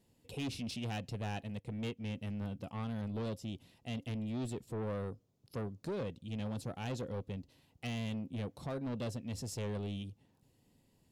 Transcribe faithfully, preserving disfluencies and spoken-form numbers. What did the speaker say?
dedication she had to that and the commitment and the, the honor and loyalty and, and use it for for good, you know, once her eyes are opened. And, you know, Cardinal doesn't necessarily